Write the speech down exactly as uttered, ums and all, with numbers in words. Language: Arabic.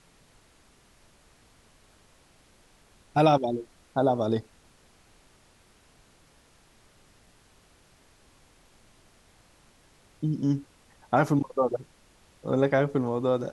هلعب عليه هلعب عليه. م- م. عارف الموضوع ده. اقول لك عارف الموضوع ده.